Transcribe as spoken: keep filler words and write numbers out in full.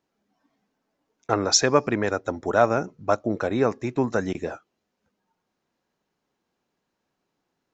En la seva primera temporada va conquerir el títol de lliga.